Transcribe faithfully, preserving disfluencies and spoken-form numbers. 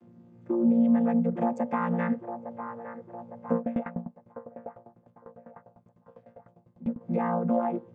พรุ่งนี้มันวันหยุดราชการนะหยุดยาวด้วย